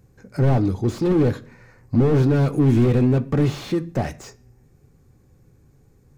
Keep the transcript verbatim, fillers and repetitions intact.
равных условиях можно уверенно просчитать.